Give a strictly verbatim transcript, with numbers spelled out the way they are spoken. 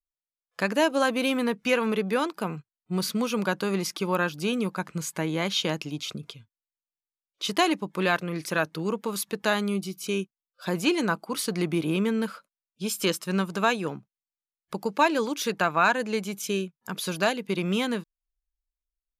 Когда я была беременна первым ребенком, мы с мужем готовились к его рождению как настоящие отличники. Читали популярную литературу по воспитанию детей, ходили на курсы для беременных, естественно, вдвоем. Покупали лучшие товары для детей, обсуждали перемены.